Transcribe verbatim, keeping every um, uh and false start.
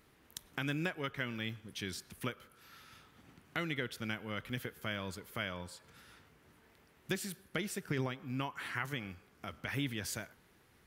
And then network only, which is the flip, only go to the network, and if it fails, it fails. This is basically like not having a behavior set